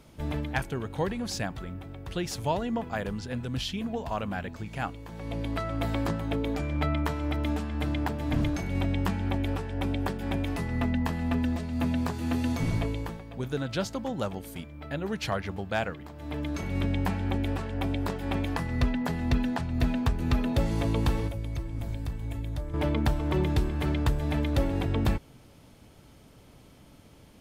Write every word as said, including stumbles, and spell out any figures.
After recording of sampling, place volume of items and the machine will automatically count. With an adjustable level feet and a rechargeable battery.